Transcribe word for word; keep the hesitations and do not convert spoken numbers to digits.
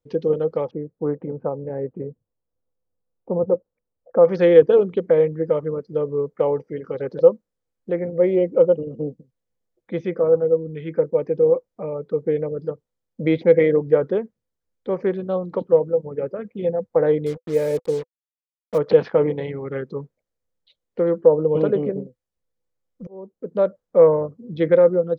थे तो है ना काफ़ी पूरी टीम सामने आई थी। तो मतलब काफ़ी सही रहता है, उनके पेरेंट भी काफ़ी मतलब प्राउड फ़ील कर रहे थे सब। लेकिन वही एक अगर हुँ, हुँ, हुँ। किसी कारण अगर वो नहीं कर पाते तो अ, तो फिर ना मतलब बीच में कहीं रुक जाते, तो फिर ना उनको प्रॉब्लम हो जाता कि है ना पढ़ाई नहीं किया है तो और चेस का भी नहीं हो रहा है तो, तो ये प्रॉब्लम होता हुँ, हुँ, लेकिन हुँ। वो इतना अ, जिगरा भी होना